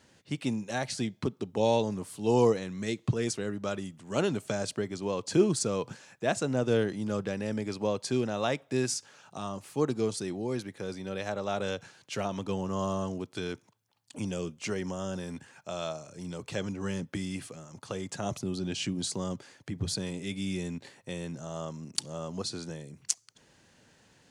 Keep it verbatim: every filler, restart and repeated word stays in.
he can actually put the ball on the floor and make plays for everybody running the fast break as well, too. So that's another, you know, dynamic as well, too. And I like this um, for the Golden State Warriors because, you know, they had a lot of drama going on with the, you know, Draymond and, uh, you know, Kevin Durant beef. Um, Klay Thompson was in a shooting slump. People saying Iggy and, and um, um, what's his name?